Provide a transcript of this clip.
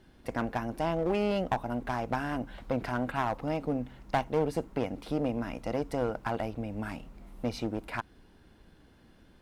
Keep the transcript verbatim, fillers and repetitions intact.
กิจกรรมกลางแจ้งวิ่งออกกำลังกายบ้างเป็นครั้งคราวเพื่อให้คุณแตกได้รู้สึกเปลี่ยนที่ใหม่ๆจะได้เจออะไรใหม่ๆในชีวิตค่ะ